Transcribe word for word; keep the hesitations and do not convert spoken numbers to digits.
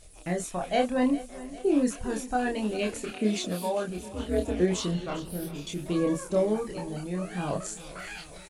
As for Edwin, he was postponing the execution of all his resolutions until he should be installed in the new house.